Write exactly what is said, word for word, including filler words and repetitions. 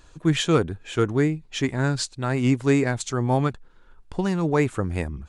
"We should, should we?" she asked naively after a moment, pulling away from him